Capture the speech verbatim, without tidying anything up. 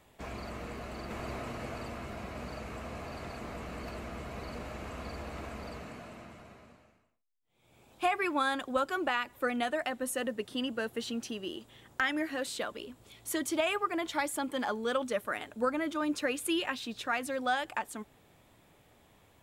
Hey everyone, welcome back for another episode of Bikini Bow Fishing T V. I'm your host Shelby. So today we're going to try something a little different. We're going to join Tracy as she tries her luck at some